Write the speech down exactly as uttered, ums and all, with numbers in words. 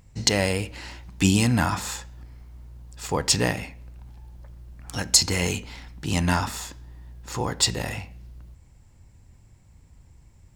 today be enough for today. Let today be enough for today.